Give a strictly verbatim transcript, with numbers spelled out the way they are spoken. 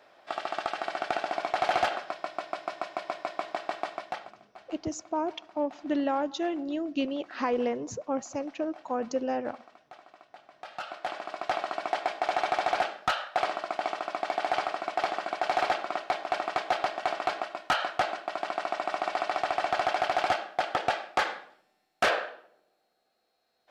It is part of the larger New Guinea Highlands or Central Cordillera.